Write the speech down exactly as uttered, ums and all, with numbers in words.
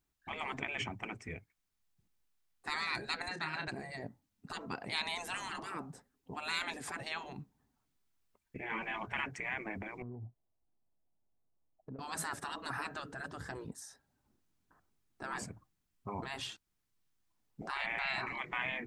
والله ما تقلش عن ثلاث ايام. تمام، ده بالنسبة لعدد الأيام. طب يعني ينزلوا مع بعض ولا يعمل الفرق يوم؟ يعني او ثلاث ايام هيبقى يوم ويوم. اللي هو مثلا افترضنا حد والتلات والخميس. تمام. مثلا. اه. ماشي. طيب. ونعمل بقى ايه